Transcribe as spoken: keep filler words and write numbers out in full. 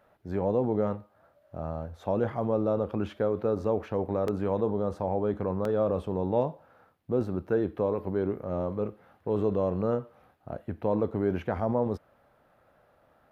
ziyoda bo'lgan, solih amallarni qilishga o'ta zavq shavqlari ziyoda bo'lgan sahoba ikromlar, ya Rasululloh, biz bitta iftorni qilib bir ro'zadorni iftorlik qilib berishga hammamiz